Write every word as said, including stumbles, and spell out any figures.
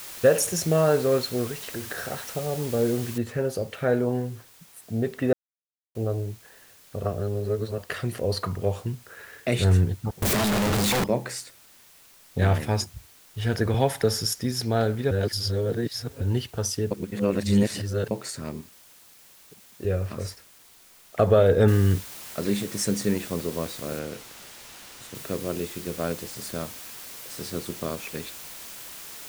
Letztes Mal soll es wohl richtig gekracht haben, weil irgendwie die Tennisabteilung Mitglieder und dann war da ein so eine Art Kampf ausgebrochen. Echt? Ähm, ich, Haben wir nicht geboxt? Oh ja, mein fast. Ich hatte gehofft, dass es dieses Mal wieder ist, aber das ist aber nicht passiert. Gott, ich glaube, dass die nicht Diese, geboxt haben. ja, Krass. fast. Aber ähm, Also ich distanziere mich von sowas, weil so körperliche Gewalt, das ist ja, das ist ja super schlecht.